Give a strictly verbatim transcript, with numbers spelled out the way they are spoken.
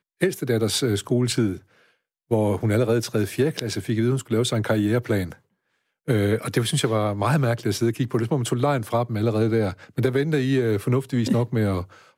ældste datters øh, skoletid, hvor hun allerede i tredje fjerde klasse fik at vide, at hun skulle lave sig en karriereplan. Øh, og det synes jeg var meget mærkeligt at sidde og kigge på. Det er som om man tog lejen fra dem allerede der. Men der venter I øh, fornuftigvis nok med at,